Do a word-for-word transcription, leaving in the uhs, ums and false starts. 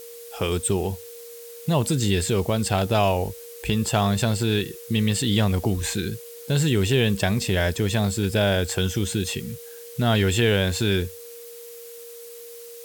合作。那我自己也是有观察到，平常像是明明是一样的故事，但是有些人讲起来就像是在陈述事情，那有些人是